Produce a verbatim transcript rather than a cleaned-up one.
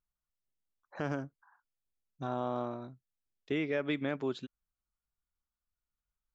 हाँ। ठीक है, अभी मैं पूछ